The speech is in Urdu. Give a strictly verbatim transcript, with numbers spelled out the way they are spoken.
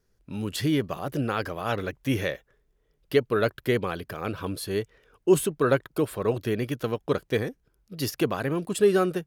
مجھے یہ بات ناگوار لگتی ہے کہ پروڈکٹ کے مالکان ہم سے اس پروڈکٹ کو فروغ دینے کی توقع رکھتے ہیں جس کے بارے میں ہم کچھ نہیں جانتے۔